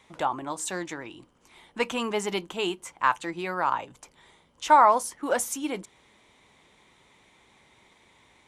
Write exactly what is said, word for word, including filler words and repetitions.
abdominal surgery. The king visited Kate after he arrived. Charles, who acceded